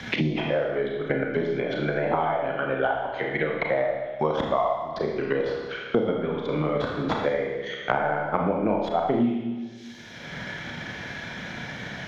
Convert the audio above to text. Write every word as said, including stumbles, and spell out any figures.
key areas within the business, and then they hire them and they're like, okay, we don't care, we'll start, we'll take the risk, whoever builds the most can stay, uh, and whatnot. So I think you,